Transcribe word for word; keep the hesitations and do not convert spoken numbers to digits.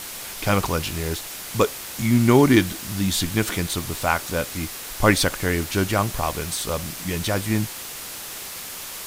chemical engineers. But you noted the significance of the fact that the party secretary of Zhejiang province, um, Yuan Jiajun,